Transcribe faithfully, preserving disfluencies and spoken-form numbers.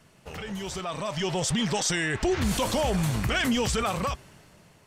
Premios de la Radio dos mil doce punto com. Premios de la Radio.